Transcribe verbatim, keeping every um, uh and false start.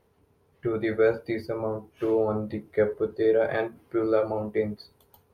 To the west these amount to on the Capoterra and Pulla mountains.